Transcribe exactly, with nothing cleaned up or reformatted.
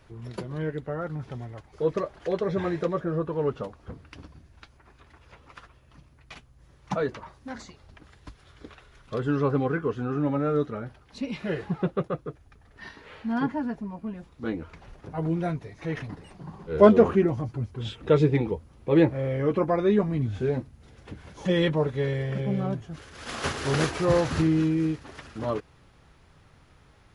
Pues mientras no haya que pagar, no está mal. Otra, otra semanita más que nos ha tocado los chavos. Ahí está. Merci. A ver si nos hacemos ricos, si no es de una manera de otra, ¿eh? Sí. Naranjas de zumo, Julio. Venga. Abundante, que hay gente. Eh, ¿Cuántos bueno. kilos han puesto? Casi cinco. ¿Va bien? Eh, otro par de ellos mínimo. Sí. Sí, porque... Ponga ocho. Con ocho y... Vale.